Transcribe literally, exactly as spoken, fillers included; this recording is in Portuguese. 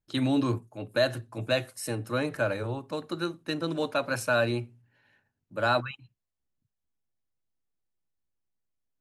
Que mundo completo, complexo que você entrou, hein, cara? Eu tô, tô tentando voltar pra essa área, hein? Brabo, hein?